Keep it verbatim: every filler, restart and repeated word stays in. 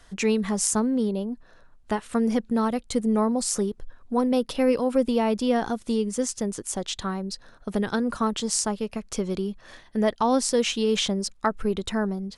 Dream has some meaning, that from the hypnotic to the normal sleep, one may carry over the idea of the existence at such times of an unconscious psychic activity, and that all associations are predetermined.